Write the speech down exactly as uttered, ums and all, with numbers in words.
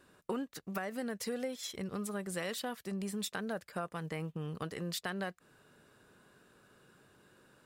Und weil wir natürlich in unserer Gesellschaft in diesen Standardkörpern denken und in Standard